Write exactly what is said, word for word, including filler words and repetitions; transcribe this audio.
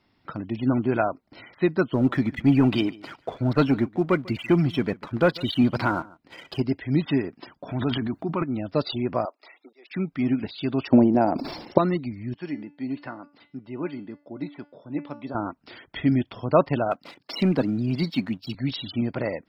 看对能对了，这的总区的平民用的，空手的古巴的小米就被他们的起行不谈，看的平民是空手的古巴的年早起吧，熊比如的许多成为呢，把那个宇宙里面比如谈，这个人的国力是可能跑比上，平民拖到他了，听到年纪几个几个起行不来，